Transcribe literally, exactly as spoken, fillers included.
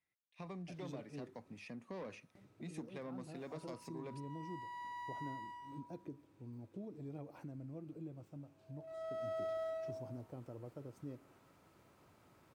თავმჯდომარის არ ყოფნის შემთხვევაში ის უფლებამოსილებას ასრულებს. واحنا بنأكد ونقول اللي راهو احنا ما نوردوا الا ما ثم نقص في الانتاج. شوفوا احنا كانت أربعة عشر سنه